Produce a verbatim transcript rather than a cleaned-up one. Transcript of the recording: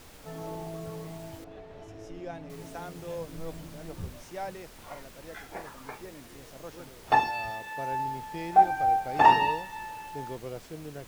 Se sigan egresando nuevos funcionarios policiales para la tarea que ustedes tienen y desarrollan. Para, para el Ministerio, para el país todo, la incorporación de una